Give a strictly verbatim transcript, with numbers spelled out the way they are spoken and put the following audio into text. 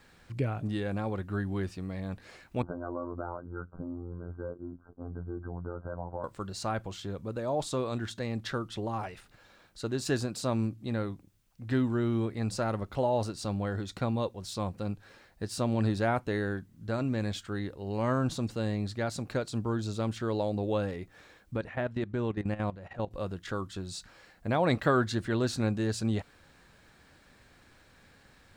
got. Yeah, and I would agree with you, man. One thing I love about your team is that each individual does have a heart for discipleship, but they also understand church life. So this isn't some, you know, guru inside of a closet somewhere who's come up with something. It's someone who's out there, done ministry, learned some things, got some cuts and bruises, I'm sure, along the way, but have the ability now to help other churches. And I want to encourage you, if you're listening to this and you